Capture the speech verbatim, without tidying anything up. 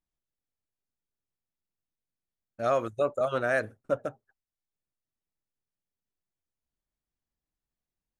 اه بالظبط، اه، ما انا عارف.